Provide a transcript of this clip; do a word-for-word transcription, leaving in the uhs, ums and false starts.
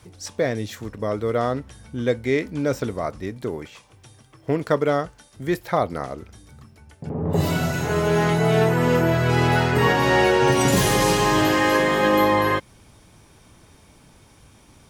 Spanish football ਦੌਰਾਨ ਲੱਗੇ ਨਸਲਵਾਦ ਦੇ ਦੋਸ਼। ਹੁਣ ਖਬਰਾਂ ਵਿਸਥਾਰ ਨਾਲ।